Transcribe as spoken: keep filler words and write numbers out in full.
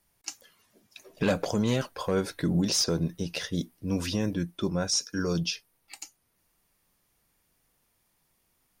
La première preuve que Wilson écrit nous vient de Thomas Lodge.